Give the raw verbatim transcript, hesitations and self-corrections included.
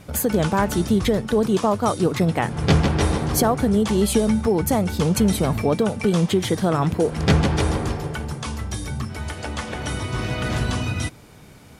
四点八级地震，多地报告有震感。小肯尼迪宣布暂停竞选活动，并支持特朗普。